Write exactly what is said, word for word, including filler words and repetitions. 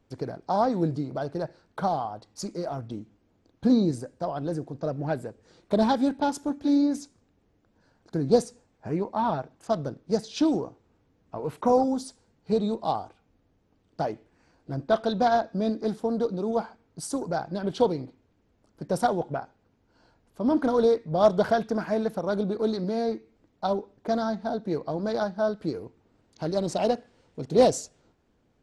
كده اي ويل دي، بعد كده كارد سي اي ار دي. بليز طبعا لازم يكون طلب مهذب. Can I have your passport please؟ قلت له yes here you are، اتفضل. yes sure أو of course here you are. طيب ننتقل بقى من الفندق نروح السوق بقى نعمل شوبينج في التسوق بقى. فممكن أقول إيه؟ برضه دخلت محل فالراجل بيقول لي may أو can I help you أو may I help you، هل يعني أساعدك؟ قلت له yes